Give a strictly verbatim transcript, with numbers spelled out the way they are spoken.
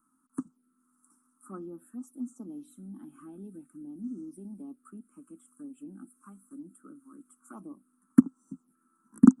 For your first installation, I highly recommend using their pre-packaged version of Python to avoid trouble.